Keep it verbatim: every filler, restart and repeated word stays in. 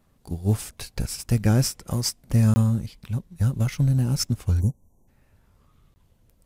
Gruft, das ist der Geist aus der, ich glaube, ja, war schon in der ersten Folge.